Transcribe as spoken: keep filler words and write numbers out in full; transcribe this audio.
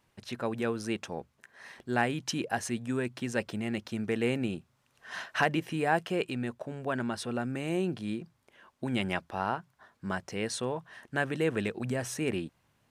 katika ujauzito. Laiti asijue kiza kinene kimbeleni. Hadithi yake imekumbwa na masuala mengi, unyanyapaa, mateso na vilevile ujasiri.